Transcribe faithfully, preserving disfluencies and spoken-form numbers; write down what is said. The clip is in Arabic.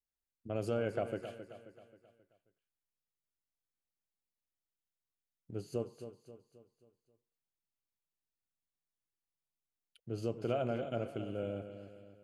ما انا زيك على فكرة. بالظبط. بالظبط. لا انا انا في ال